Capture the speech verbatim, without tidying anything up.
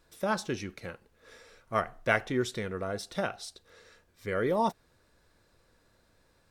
fast as you can. All right, back to your standardized test. Very often,